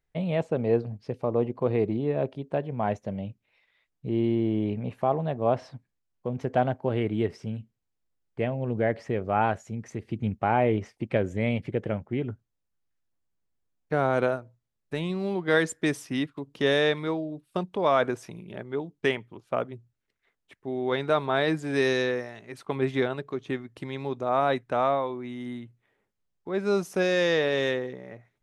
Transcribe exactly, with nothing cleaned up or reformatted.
Tem essa mesmo. Você falou de correria, aqui tá demais também. E me fala um negócio, quando você tá na correria assim, tem algum lugar que você vá assim, que você fica em paz, fica zen, fica tranquilo? Cara, tem um lugar específico que é meu santuário, assim, é meu templo, sabe? Tipo, ainda mais é, esse começo de ano que eu tive que me mudar e tal, e coisas é,